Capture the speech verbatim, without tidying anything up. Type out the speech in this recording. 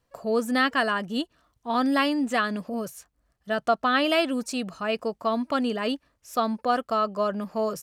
खोज्नाका लागि अनलाइन जानुहोस् र तपाईँलाई रुचि भएको कम्पनीलाई सम्पर्क गर्नुहोस्।